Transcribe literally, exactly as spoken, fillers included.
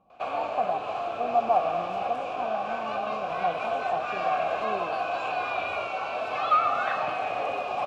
ไม่แต่แบบมึงมาบอกวันนี้มันก็ไม่ทันแล้วไงไหนก็ไปขอคุยกับเขาอีก